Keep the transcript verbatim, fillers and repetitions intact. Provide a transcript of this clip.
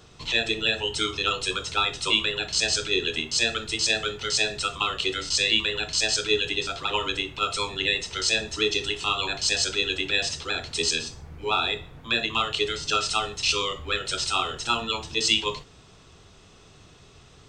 Heading Level two, the ultimate guide to email accessibility. seventy-seven percent of marketers say email accessibility is a priority, but only eight percent rigidly follow accessibility best practices. Why? Many marketers just aren't sure where to start. Download this ebook.